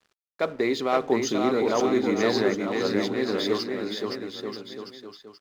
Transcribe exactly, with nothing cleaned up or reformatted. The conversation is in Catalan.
Cap d'ells va aconseguir el grau de vivesa i naturalisme dels seus predecessors.